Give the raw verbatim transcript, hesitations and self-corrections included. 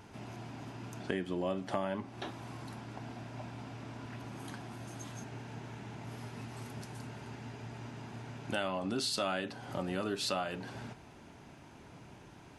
Saves a lot of time. Now on this side, on the other side,